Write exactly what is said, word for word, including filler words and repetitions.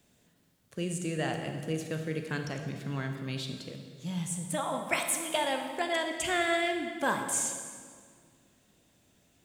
please do that, and please feel free to contact me for more information too. Yes, and so, rats, we gotta run out of time, but